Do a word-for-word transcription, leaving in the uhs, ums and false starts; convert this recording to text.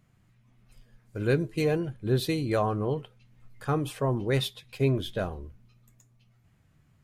Olympian Lizzie Yarnold comes from West Kingsdown.